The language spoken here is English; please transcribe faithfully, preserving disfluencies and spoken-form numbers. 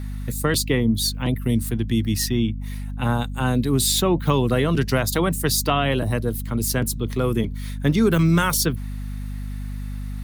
My first games anchoring for the B B C, uh, and it was so cold. I underdressed. I went for style ahead of kind of sensible clothing, and you had a massive